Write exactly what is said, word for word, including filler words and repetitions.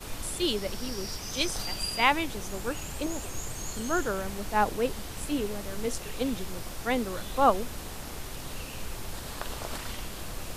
see that he was just as savage as the worst Indian. To murder him without waiting to see whether Mister Injun was a friend or a foe.